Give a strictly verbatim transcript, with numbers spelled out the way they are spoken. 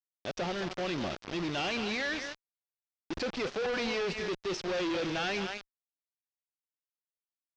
That's one hundred twenty months. Maybe nine years? It took you forty years to get this way. You had nine